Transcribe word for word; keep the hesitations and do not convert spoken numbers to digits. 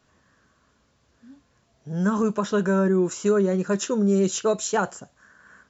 нахуй пошла говорю все я не хочу мне еще общаться